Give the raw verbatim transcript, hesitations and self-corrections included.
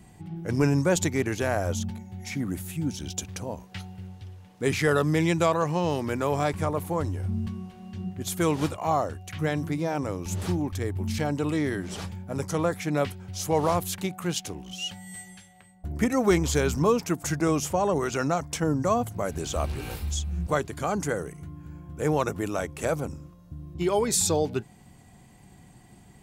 And when investigators ask, she refuses to talk. They share a million-dollar home in Ojai, California. It's filled with art, grand pianos, pool tables, chandeliers, and a collection of Swarovski crystals. Peter Wing says most of Trudeau's followers are not turned off by this opulence. Quite the contrary. They want to be like Kevin. He always sold the